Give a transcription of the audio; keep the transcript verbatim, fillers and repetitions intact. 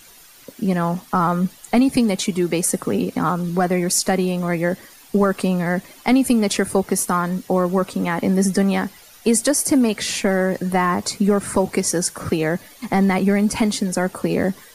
you know, um, anything that you do, basically, um, whether you're studying or you're working or anything that you're focused on or working at in this dunya, is just to make sure that your focus is clear and that your intentions are clear.